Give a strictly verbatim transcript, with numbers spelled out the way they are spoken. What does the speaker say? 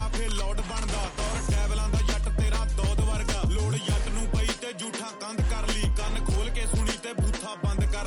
फिर लौट बनदा तौर डैवलां दा जट तेरा दौद वर्गा लोड़ जट नूं पई ते झूठा कंध कर ली कन्न खोल के सुनी ते बूथा बंद कर